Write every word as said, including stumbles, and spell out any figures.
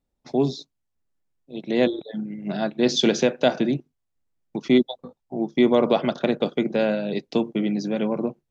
محفوظ، اللي هي اللي هي الثلاثيه بتاعته دي. وفي وفي برضه احمد خالد توفيق، ده التوب بالنسبه لي برضه.